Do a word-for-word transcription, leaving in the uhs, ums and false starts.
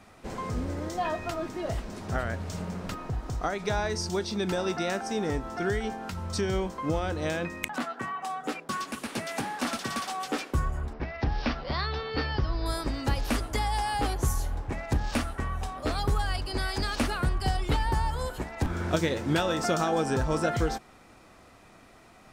No, but let's do it. Alright. Alright guys, switching to Melly dancing in three, two, one, and... Okay, Melly, so how was it? How was that first?